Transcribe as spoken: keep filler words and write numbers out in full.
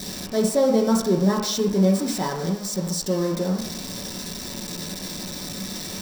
They say there must be a black sheep in every family, said the story girl.